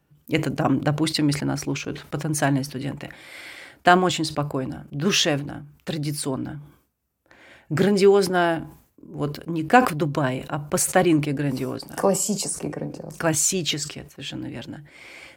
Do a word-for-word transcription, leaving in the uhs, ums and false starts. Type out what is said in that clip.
Это там, допустим, если нас слушают потенциальные студенты. Там очень спокойно, душевно, традиционно, грандиозно, вот не как в Дубае, а по старинке грандиозно. Классически грандиозно. Классически, совершенно верно.